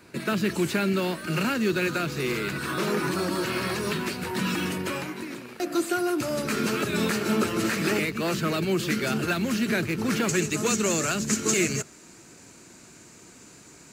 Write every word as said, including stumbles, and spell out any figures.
Estás escuchando Radio Teletasi. Qué cosa la música, la música que escuchas veinticuatro horas en